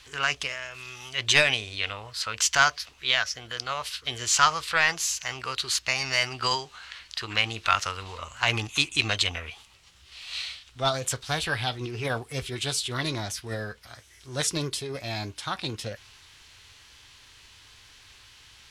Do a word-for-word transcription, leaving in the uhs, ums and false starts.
like um, a journey, you know. So it starts, yes, in the north, in the south of France, and go to Spain, then go to many parts of the world. I mean, I- imaginary. Well, it's a pleasure having you here. If you're just joining us, we're uh, listening to and talking to